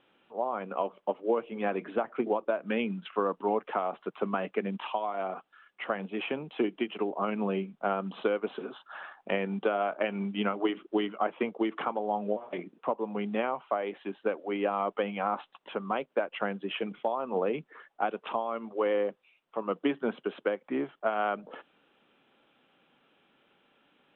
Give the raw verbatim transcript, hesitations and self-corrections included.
line of, of working out exactly what that means for a broadcaster to make an entire transition to digital-only um, services, and uh, and you know we've we've I think we've come a long way. The problem we now face is that we are being asked to make that transition finally at a time where, from a business perspective, um,